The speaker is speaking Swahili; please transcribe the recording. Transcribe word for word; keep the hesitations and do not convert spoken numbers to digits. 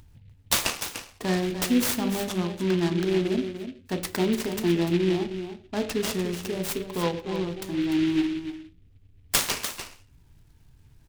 Tarehe tisa mwezi wa kumi na mbili katika nchi ya Tanzania watu husherehekea siku ya uhuru wa Tanzania.